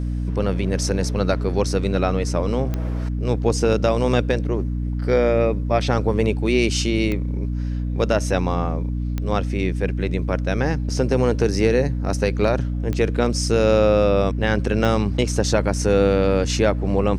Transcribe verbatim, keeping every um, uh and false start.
până vineri să ne spună dacă vor să vină la noi sau nu. Nu pot să dau nume pentru că așa am convenit cu ei și vă dați seama, nu ar fi fair play din partea mea. Suntem în întârziere, asta e clar. Încercăm să ne antrenăm mix așa ca să și acumulăm